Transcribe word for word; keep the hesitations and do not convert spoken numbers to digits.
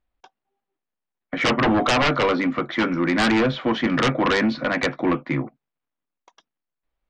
Això provocava que les infeccions urinàries fossin recurrents en aquest col·lectiu.